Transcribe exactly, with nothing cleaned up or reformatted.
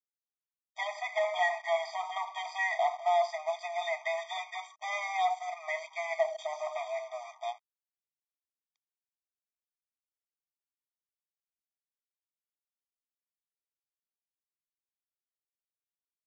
कैसे क्या प्लान किया है? सब लोग जैसे अपना सिंगल सिंगल इंडिविजुअल गिफ्ट है या फिर मिलके एक अच्छा सा प्रेजेंट करना है?